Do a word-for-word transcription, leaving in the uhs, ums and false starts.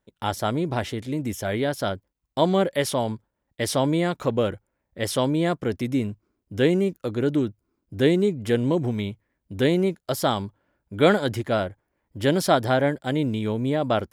आसामी भाशेंतलीं दिसाळीं आसात, अमर असॉम, असॉमिया खबर, असॉमिया प्रतिदिन, दैनिक अग्रदूत, दैनिक जनमभूमी, दैनिक असाम, गण अधिकार, जनसाधारण आनी नियोमिया वार्ता.